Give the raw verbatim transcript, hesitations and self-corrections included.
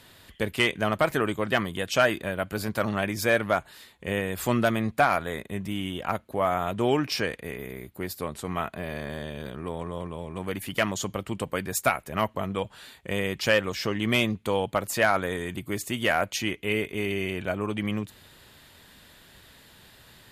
perché da una parte lo ricordiamo, i ghiacciai eh, rappresentano una riserva eh, fondamentale eh, di acqua dolce, e questo insomma eh, lo, lo, lo, lo verifichiamo soprattutto poi d'estate, no? Quando eh, c'è lo scioglimento parziale di questi ghiacci e, e la loro diminuzione